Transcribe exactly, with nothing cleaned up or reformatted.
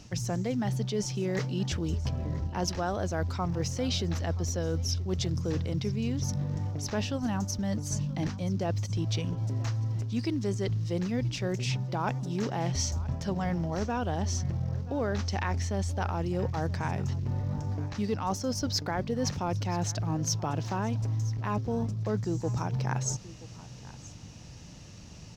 Our Sunday messages here each week, as well as our Conversations episodes, which include interviews, special announcements, and in-depth teaching. You can visit vineyard church dot U S to learn more about us or to access the audio archive. You can also subscribe to this podcast on Spotify, Apple, or Google Podcasts.